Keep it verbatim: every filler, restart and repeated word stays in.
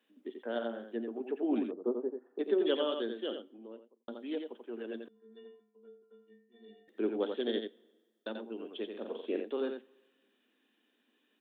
está yendo mucho público. Entonces, este es un llamado de atención, no es más días porque obviamente preocupaciones estamos de un ochenta por ciento de